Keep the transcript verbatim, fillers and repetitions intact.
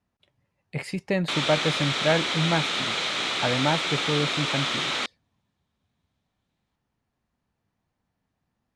Existe en su parte central un mástil, además de juegos infantiles.